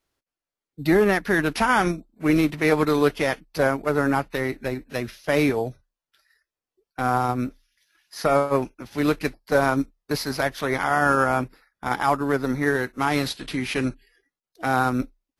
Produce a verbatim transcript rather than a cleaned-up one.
during that period of time, we need to be able to look at uh, whether or not they, they, they fail. Um, so if we look at, um, this is actually our um, uh, algorithm here at my institution. Um,